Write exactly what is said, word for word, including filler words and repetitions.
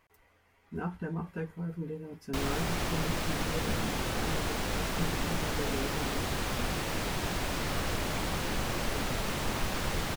Nach der Machtergreifung der Nationalsozialisten wurde er als einer der ersten Mitglieder der Wehrmacht.